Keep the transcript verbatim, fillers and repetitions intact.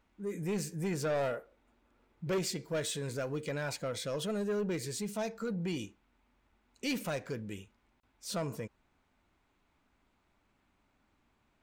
These these are basic questions that we can ask ourselves on a daily basis. If I could be, if I could be something,